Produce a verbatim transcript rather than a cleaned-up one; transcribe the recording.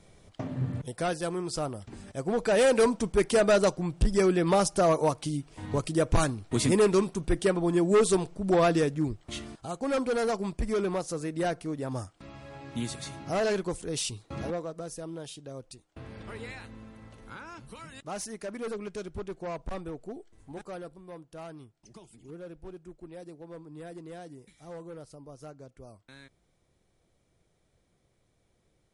Ni kazi ya muhimu sana. E, kumbuka yeye ndio mtu pekee ambaye anaweza kumpiga yule master wa ki, wa Kijapani. Yeye ndio mtu pekee ambaye mwenye uwezo mkubwa wa hali ya juu. Hakuna mtu anaweza kumpiga yule master zaidi yake huyo jamaa. Yes, yes. Hala kitu fresh. Alikuwa basi hamna shida yote. Basi kabidi waweze kuleta ripoti kwa wapambe huku. Kumbuka wale wapambe wa mtaani. Yule ripoti tu kuniaje kwamba niaje niaje au wao wanasambazaga tu hao.